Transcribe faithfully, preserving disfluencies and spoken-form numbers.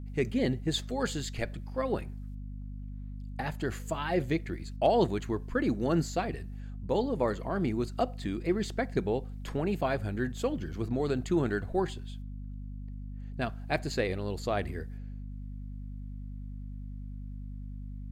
Again, his forces kept growing. After five victories, all of which were pretty one-sided, Bolivar's army was up to a respectable twenty-five hundred soldiers with more than two hundred horses. Now, I have to say, in a little side here,